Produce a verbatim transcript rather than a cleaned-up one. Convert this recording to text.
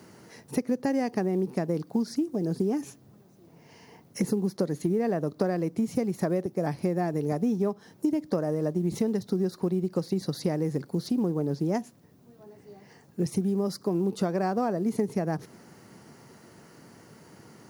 Secretaria académica del C U S I, buenos días. Es un gusto recibir a la doctora Leticia Elizabeth Grajeda Delgadillo, directora de la División de Estudios Jurídicos y Sociales del C U S I. Muy buenos días. Muy buenos días. Recibimos con mucho agrado a la licenciada